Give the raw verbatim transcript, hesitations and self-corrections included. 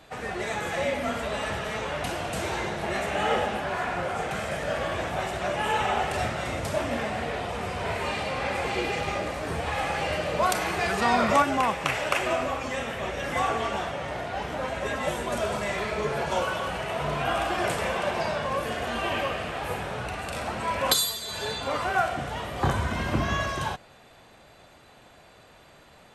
There's only one marker.